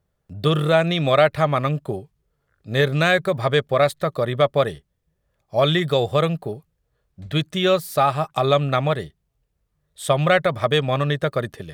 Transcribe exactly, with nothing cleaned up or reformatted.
ଦୁର୍‌ରାନୀ ମରାଠାମାନଙ୍କୁ ନିର୍ଣ୍ଣାୟକ ଭାବେ ପରାସ୍ତ କରିବା ପରେ ଅଲୀ ଗୌହରଙ୍କୁ ଦ୍ୱିତୀୟ ଶାହ୍ ଆଲମ ନାମରେ ସମ୍ରାଟ ଭାବେ ମନୋନୀତ କରିଥିଲେ ।